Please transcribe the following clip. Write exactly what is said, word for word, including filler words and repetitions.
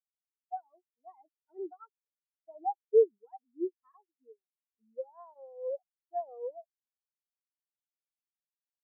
So let's unbox it. So let's see what we have here. Whoa! So